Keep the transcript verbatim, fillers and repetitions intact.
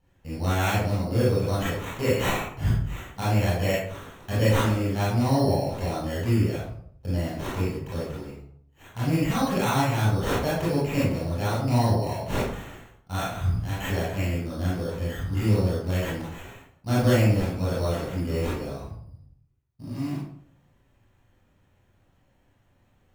And when I don't really understand, I mean, I bet, I bet you didn't have no walls down there, do you? The man repeated quickly. I mean, how could I have a respectable kingdom without narwhals? Uh, actually, I can't even remember if they're real or legend. My brain isn't what it was a few days ago. Mm-hmm.